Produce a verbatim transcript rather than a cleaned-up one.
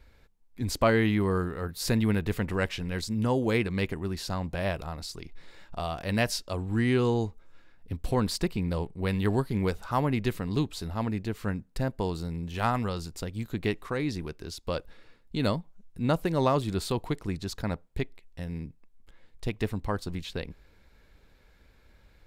inspire you or, or send you in a different direction. There's no way to make it really sound bad, honestly. Uh, and that's a real important sticking note when you're working with how many different loops and how many different tempos and genres. It's like you could get crazy with this, but you know, nothing allows you to so quickly just kind of pick and take different parts of each thing.